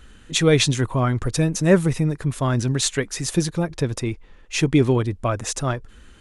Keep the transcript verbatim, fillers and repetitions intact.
Situations requiring pretense and everything that confines and restricts his physical activity should be avoided by this type.